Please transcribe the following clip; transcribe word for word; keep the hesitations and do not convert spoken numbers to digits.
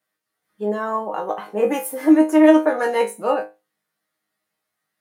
You know, a lo maybe it's the material for my next book.